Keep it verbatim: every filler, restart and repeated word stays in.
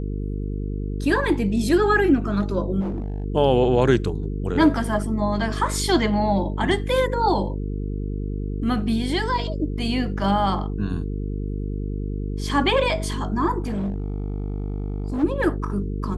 極めて美女が悪いのかなとは思う。ああ、悪いと思う。俺なんかさ、そのだからはっしょでもある程度、まあ、美女がいいっていうか、うん、喋れしゃなんていうの、コミュ力か